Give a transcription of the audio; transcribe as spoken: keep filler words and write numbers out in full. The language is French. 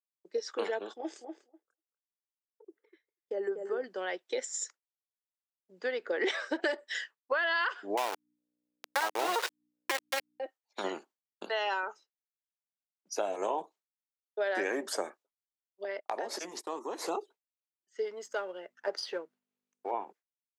Qu'est-ce que j'apprends? Il y a le vol dans la caisse de l'école. Voilà. Wow. Super. Ça alors? Voilà. Terrible ça. Ouais. Ah bon, c'est une histoire vraie ça? C'est une histoire vraie, absurde. Wow.